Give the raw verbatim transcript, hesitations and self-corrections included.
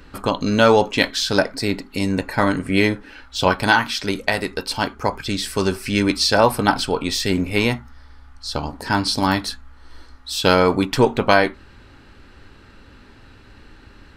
I've got no objects selected in the current view, so I can actually edit the type properties for the view itself, and that's what you're seeing here. So I'll cancel out. So we talked about